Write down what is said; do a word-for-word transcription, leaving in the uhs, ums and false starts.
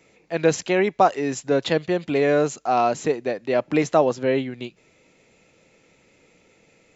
And the scary part is the champion players uh said that their playstyle was very unique.